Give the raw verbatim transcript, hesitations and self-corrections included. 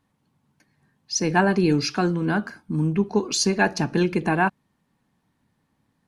Segalari euskaldunak munduko sega txapelketara jo zuen.